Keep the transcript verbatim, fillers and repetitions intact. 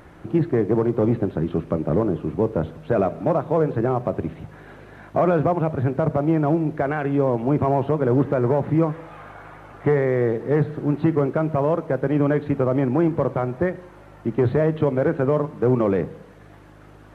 Quis, qué, qué bonito visten ahí sus pantalones, sus botas. O sea, la moda joven se llama Patricia. Ahora les vamos a presentar también a un canario muy famoso que le gusta el gofio, que es un chico encantador que ha tenido un éxito también muy importante y que se ha hecho merecedor de un olé.